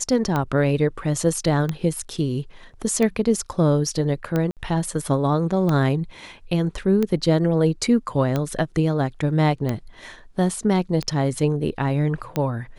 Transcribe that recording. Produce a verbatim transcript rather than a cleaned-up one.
instant operator presses down his key, the circuit is closed and a current passes along the line and through the generally two coils of the electromagnet, thus magnetizing the iron core.